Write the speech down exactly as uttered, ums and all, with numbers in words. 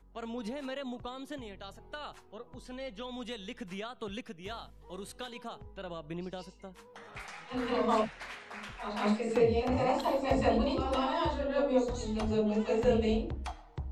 पर मुझे मेरे मुकाम से नहीं हटा सकता। और उसने जो मुझे लिख दिया तो लिख दिया, और उसका लिखा तेरा बाप भी नहीं मिटा सकता। Acho que seria interessante, né? Se é bonito, né? Acho que eu já vi alguns filmes, eu pensei bem.